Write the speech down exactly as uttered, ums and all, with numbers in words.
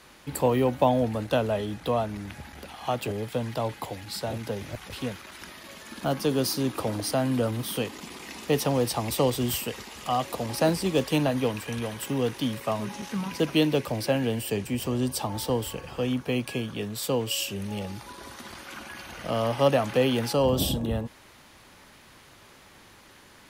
Miko 又帮我们带来一段打九月份到孔山的影片。那这个是孔山冷水，被称为长寿司水啊。孔山是一个天然涌泉涌出的地方，这边的孔山冷水据说是长寿水，喝一杯可以延寿十年，呃，喝两杯延寿十年。